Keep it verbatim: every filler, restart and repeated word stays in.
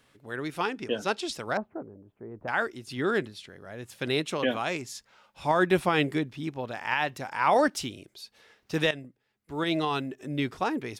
Where do we find people? Yeah. It's not just the restaurant industry. It's our, it's your industry, right? It's financial yeah. advice. Hard to find good people to add to our teams to then bring on a new client base.